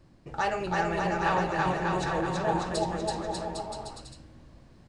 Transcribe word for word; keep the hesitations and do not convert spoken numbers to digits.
I don't even know how to